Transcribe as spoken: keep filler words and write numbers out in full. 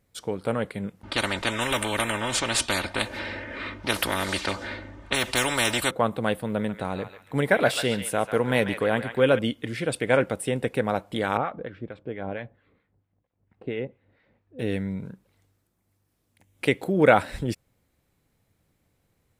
ascoltano e che chiaramente non lavorano, non sono esperte del tuo ambito. E per un medico è quanto mai fondamentale. Comunicare la scienza per un medico è anche quella di riuscire a spiegare al paziente che malattia ha, e riuscire a spiegare che, ehm, che cura gli